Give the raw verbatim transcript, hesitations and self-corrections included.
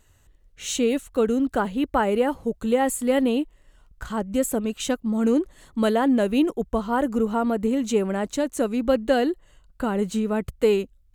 शेफकडून काही पायऱ्या हुकल्या असल्याने, खाद्य समीक्षक म्हणून मला नवीन उपाहारगृहामधील जेवणाच्या चवीबद्दल काळजी वाटते.